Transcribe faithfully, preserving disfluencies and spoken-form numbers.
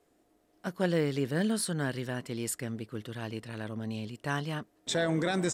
A quale livello sono arrivati gli scambi culturali tra la Romania e l'Italia? C'è un grande